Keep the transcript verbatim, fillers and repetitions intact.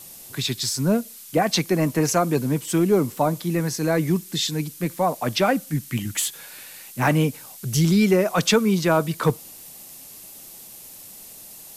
bakış açısını. Gerçekten enteresan bir adam. Hep söylüyorum, Funky ile mesela yurt dışına gitmek falan acayip büyük bir lüks. Yani diliyle açamayacağı bir kapı